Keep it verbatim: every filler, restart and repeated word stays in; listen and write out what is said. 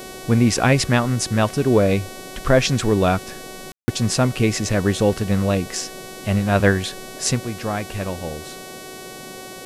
When these ice mountains melted away, depressions were left, which in some cases have resulted in lakes, and in others, simply dry kettle holes.